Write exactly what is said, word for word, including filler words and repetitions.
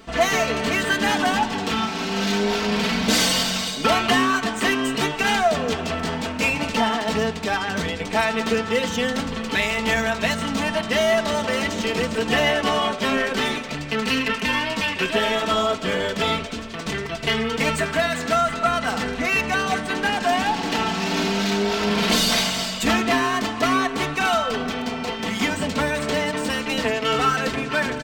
Hey, here's another. One down and six to go. Any kind of car, any kind of condition. Man, you're a messing with a demolition. It's a demo derby. The demo derby. It's a crash course, brother. Here goes another. Two down and five to go. You're using first and second and a lot of reverse.